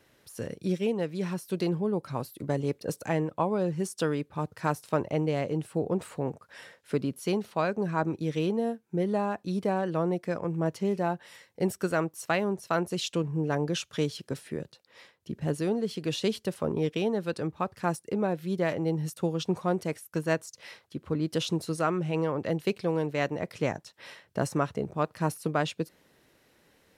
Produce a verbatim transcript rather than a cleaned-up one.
Irene, wie hast du den Holocaust überlebt? Ist ein Oral History Podcast von N D R Info und Funk. Für die zehn Folgen haben Irene, Milla, Ida, Lonneke und Mathilda insgesamt zweiundzwanzig Stunden lang Gespräche geführt. Die persönliche Geschichte von Irene wird im Podcast immer wieder in den historischen Kontext gesetzt. Die politischen Zusammenhänge und Entwicklungen werden erklärt. Das macht den Podcast zum Beispiel